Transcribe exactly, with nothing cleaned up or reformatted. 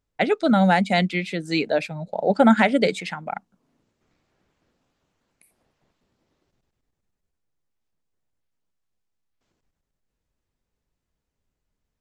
还是不能完全支持自己的生活，我可能还是得去上班。